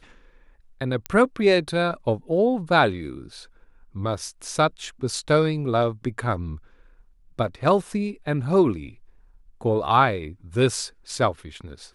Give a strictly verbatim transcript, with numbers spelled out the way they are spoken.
An appropriator of all values must such bestowing love become, but healthy and holy call I this selfishness.